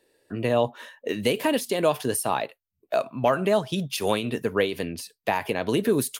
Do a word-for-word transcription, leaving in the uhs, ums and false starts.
Martindale, they kind of stand off to the side. Uh, Martindale, he joined the Ravens back in, I believe it was